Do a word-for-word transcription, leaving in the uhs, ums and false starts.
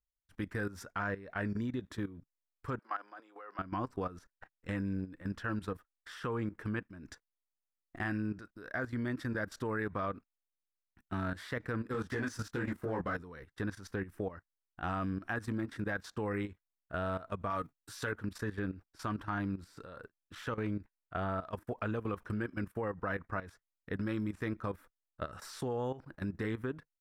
because I I needed to put my money where my mouth was in in terms of showing commitment. And as you mentioned that story about uh, Shechem, it was Genesis thirty-four, by the way, Genesis thirty-four. Um, as you mentioned that story uh, about circumcision, sometimes uh, showing uh, a, a level of commitment for a bride price, it made me think of uh, Saul and David